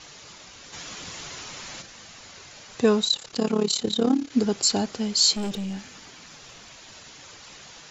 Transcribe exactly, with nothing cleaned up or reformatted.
пес второй сезон двадцатая серия